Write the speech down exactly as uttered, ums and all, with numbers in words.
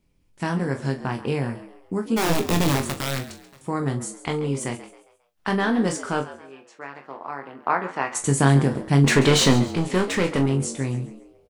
Founder of Hood by Air, working on the idioms of art, formants, and music. Anonymous Club creates radical art and artifacts designed to upend tradition, infiltrate the mainstream.